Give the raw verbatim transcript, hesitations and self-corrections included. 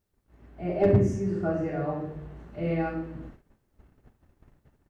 É, é preciso fazer algo. É,